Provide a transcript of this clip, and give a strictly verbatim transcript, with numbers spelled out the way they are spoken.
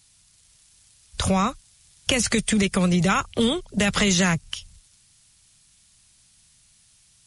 trois. Qu'est-ce que tous les candidats ont d'après Jacques?